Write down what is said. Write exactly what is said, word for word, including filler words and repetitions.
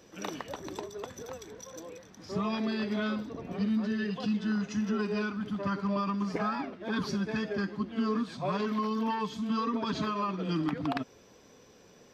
Sıralamaya giren birinci, ikinci, üçüncü ve diğer bütün takımlarımızda hepsini tek tek kutluyoruz. Hayırlı uğurlu olsun diyorum. Başarılar diliyorum hepinize.